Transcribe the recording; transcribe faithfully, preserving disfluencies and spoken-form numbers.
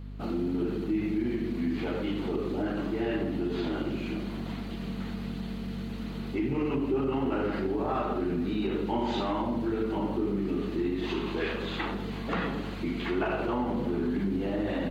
Le début du chapitre vingtième de Saint Jean. Et nous nous donnons la joie de lire ensemble, en communauté, ce texte éclatant de lumière